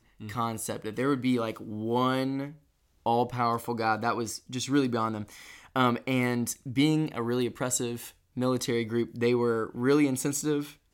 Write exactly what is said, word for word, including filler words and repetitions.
mm. concept that there would be like one all-powerful God that was just really beyond them. Um, and being a really oppressive military group, they were really insensitive